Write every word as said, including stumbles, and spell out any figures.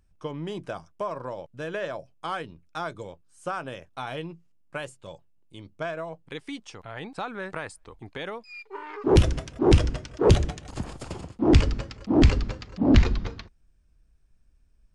commita, porro, deleo, ein, ago, sane, ein, presto, impero, reficcio, ein, salve, presto, impero.